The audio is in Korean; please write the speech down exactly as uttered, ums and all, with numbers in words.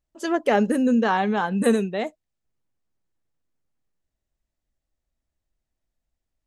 번째밖에 안 됐는데 알면 안 되는데.